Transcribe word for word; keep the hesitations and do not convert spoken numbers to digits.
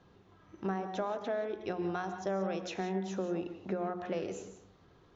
My daughter, you must return to your place.